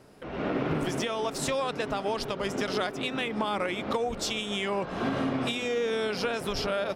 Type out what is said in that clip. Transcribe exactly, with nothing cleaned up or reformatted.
Сделала все для того, чтобы сдержать и Неймара, и Коутинью, и Жезуша.